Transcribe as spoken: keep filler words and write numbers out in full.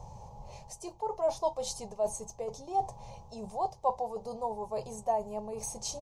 С тех пор прошло почти двадцать пять лет, и вот по поводу нового издания моих сочинений